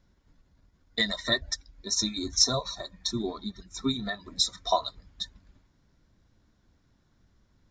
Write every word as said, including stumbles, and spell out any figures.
In effect, the city itself had two or even three members of parliament.